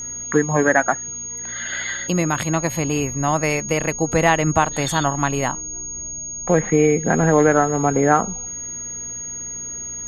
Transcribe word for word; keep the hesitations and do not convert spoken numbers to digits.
pudimos volver a casa. Y me imagino que feliz, ¿no?, de, de recuperar en parte esa normalidad. Pues sí, ganas de volver a la normalidad.